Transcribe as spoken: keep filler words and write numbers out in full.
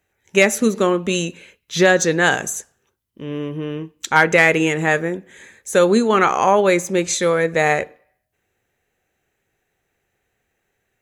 Guess who's going to be judging us? Mm-hmm. Our daddy in heaven. So we want to always make sure that